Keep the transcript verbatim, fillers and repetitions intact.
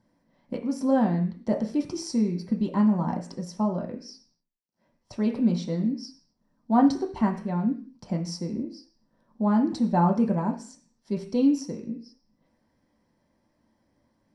It was learned that the fifty sous could be analysed as follows. Three commissions, one to the Pantheon, ten sous, one to Val de Grace, fifteen sous,